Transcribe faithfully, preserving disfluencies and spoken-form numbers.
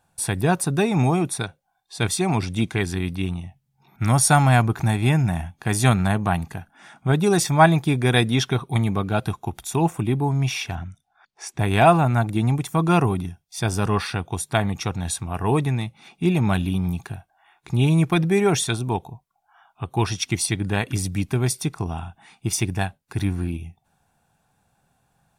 Садятся, да и моются. Совсем уж дикое заведение. Но самая обыкновенная, казенная банька, водилась в маленьких городишках у небогатых купцов либо у мещан. Стояла она где-нибудь в огороде, вся заросшая кустами черной смородины или малинника. К ней не подберешься сбоку. Окошечки всегда из битого стекла и всегда кривые.